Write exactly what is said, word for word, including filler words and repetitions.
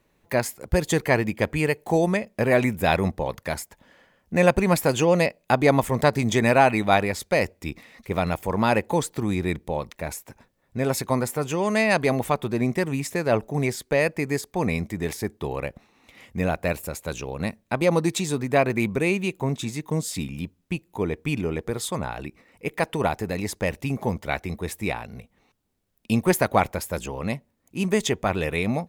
per cercare di capire come realizzare un podcast. Nella prima stagione abbiamo affrontato in generale i vari aspetti che vanno a formare e costruire il podcast. Nella seconda stagione abbiamo fatto delle interviste da alcuni esperti ed esponenti del settore. Nella terza stagione abbiamo deciso di dare dei brevi e concisi consigli, piccole pillole personali e catturate dagli esperti incontrati in questi anni. In questa quarta stagione invece parleremo